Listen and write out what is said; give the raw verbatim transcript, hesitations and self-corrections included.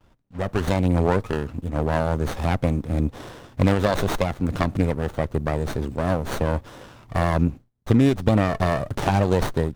representing a worker, you know, while all this happened, and and there was also staff from the company that were affected by this as well. So um, to me, it's been a, a catalyst that